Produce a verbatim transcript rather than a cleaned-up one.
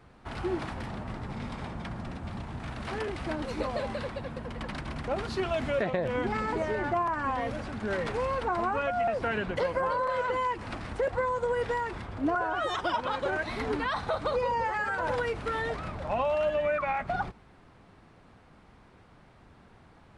There you go. Doesn't she look good up there? Yes, yeah, she does. This is great. I'm glad you decided to go for it. All the way back. Tip her all the way back. No. All the way back? No. Yeah, all the way front. All the way back.